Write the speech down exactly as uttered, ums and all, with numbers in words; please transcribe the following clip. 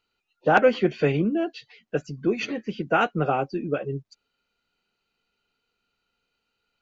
Dadurch wird verhindert, dass die durchschnittliche Datenrate über einen